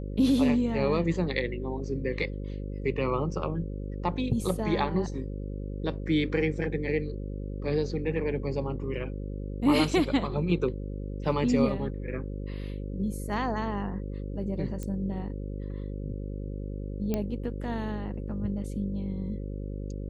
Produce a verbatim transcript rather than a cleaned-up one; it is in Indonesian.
Orang Iya, Jawa bisa nggak ya nih ngomong Sunda, kayak beda banget soalnya. Tapi lebih anu bisa. sih, lebih prefer dengerin bahasa Sunda daripada bahasa Madura. Malah suka paham itu sama Jawa Iya, Madura. bisa lah belajar bahasa Sunda. Ya gitu Kak, rekomendasinya.